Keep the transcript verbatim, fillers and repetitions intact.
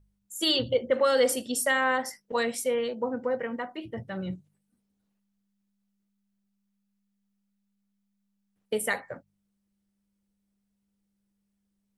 Sí, te, te puedo decir, quizás, pues, eh, vos me puedes preguntar pistas también. Exacto.